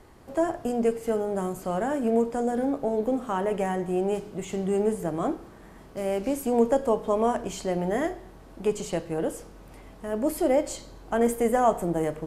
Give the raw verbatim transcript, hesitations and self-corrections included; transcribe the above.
Yumurta indüksiyonundan sonra yumurtaların olgun hale geldiğini düşündüğümüz zaman e, biz yumurta toplama işlemine geçiş yapıyoruz. E, bu süreç anestezi altında yapılıyor.